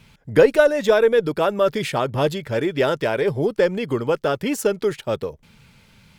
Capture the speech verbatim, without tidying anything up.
ગઈકાલે જ્યારે મેં દુકાનમાંથી શાકભાજી ખરીદ્યાં ત્યારે હું તેમની ગુણવત્તાથી સંતુષ્ટ હતો.